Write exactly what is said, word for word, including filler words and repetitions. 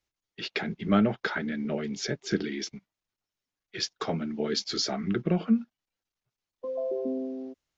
Ich kann immer noch keine neuen Sätze lesen. Ist Common Voice zusammengebrochen?